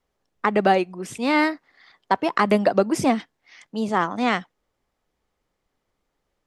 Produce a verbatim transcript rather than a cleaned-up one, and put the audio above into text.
Ada bagusnya, tapi ada nggak bagusnya. Misalnya,